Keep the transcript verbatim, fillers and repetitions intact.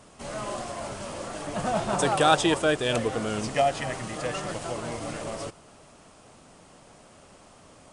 It's a gotcha effect and a Book of Moon. It's a gotcha and I can detach it before the moon when it wants to.